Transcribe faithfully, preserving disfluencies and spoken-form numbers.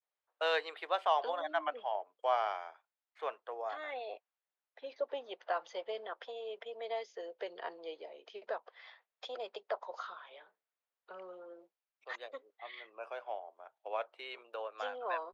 เออ ฮิมคิดว่าซองอืพวกนั้นน่ะมันหม อมกว่า ส่วนตัวใช่ นะ พี่ก็ไปหยิบตามเซเว่นน่ะ พี่ พี่ไม่ได้ซื้อเป็นอันใหญ่ ๆ ที่แบบที่ใน TikTok เขาขายอะ เออ ส่วนใหญ่ มันไม่ค่อยหอมอะ เพราะว่าที่โดนมจริา งเหรอ? แบบ